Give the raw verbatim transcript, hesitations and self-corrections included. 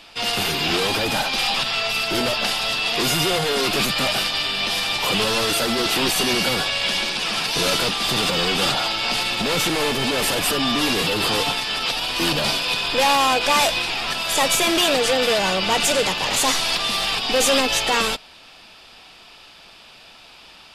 了解だ。今位置情報を受け取った。このままウサギを救出に向かう。分かってるだろうが、もしもの時は作戦 B に変更。いいな。了解。作戦 B の準備はバッチリだからさ。無事の帰還。